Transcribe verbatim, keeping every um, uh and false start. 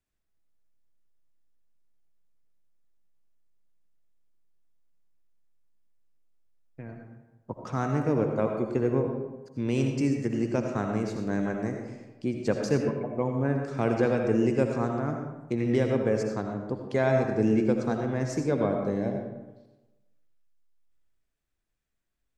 क्या? और खाने का बताओ, क्योंकि देखो मेन चीज दिल्ली का खाना ही सुना है मैंने कि जब से बढ़ रहा हूँ मैं, हर जगह दिल्ली का खाना इंडिया का बेस्ट खाना। तो क्या है दिल्ली का खाने में, ऐसी क्या बात है यार?